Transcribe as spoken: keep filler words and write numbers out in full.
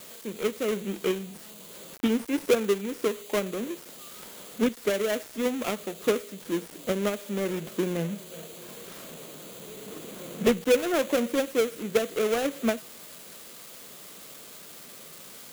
H I V AIDS. He insists on the use of condoms, which they assume are for prostitutes and not married women. The general consensus is that a wife must